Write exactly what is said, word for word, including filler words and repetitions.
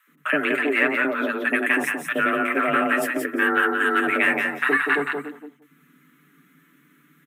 Para mi candidato a Antonio Casas, pero no quiero hablar de esa semana, no, no me cagas.